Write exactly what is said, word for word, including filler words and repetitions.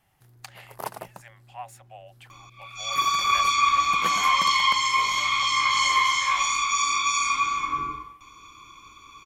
It is impossible to avoid messaging.